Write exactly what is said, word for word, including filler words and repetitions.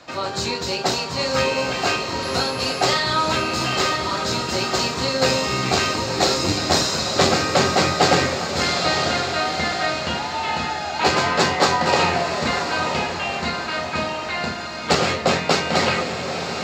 What you take me to, buggy down. What you take me to.